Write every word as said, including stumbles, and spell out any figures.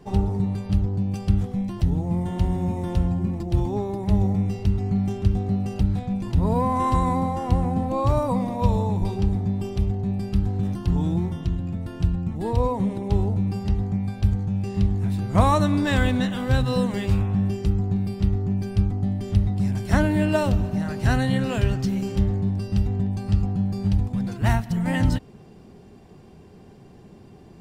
All the merriment and revelry, can I count on your love, can I count on your loyalty? When the laughter ends